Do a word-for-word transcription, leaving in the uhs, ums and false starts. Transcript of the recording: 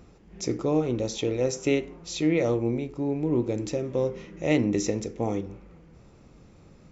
Tagore Industrial Estate Sri Arulmigu Murugan Temple and The Centrepoint